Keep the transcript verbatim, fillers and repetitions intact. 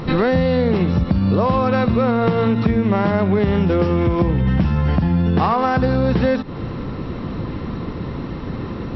Rain, Lord, I've run to my window. All I do is just